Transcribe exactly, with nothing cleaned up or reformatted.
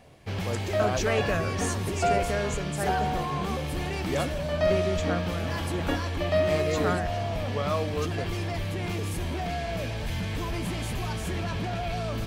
Like oh, Dragos. It's Dragos inside the Hilton. Yep. Baby Charmwood. Yeah. And Charm. Well worth it.